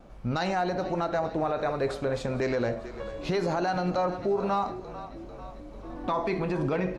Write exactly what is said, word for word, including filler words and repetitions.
नाही आले तर पुन्हा त्या तुम्हाला त्यामध्ये एक्सप्लेनेशन दिलेलं आहे. हे झाल्यानंतर पूर्ण टॉपिक म्हणजे गणित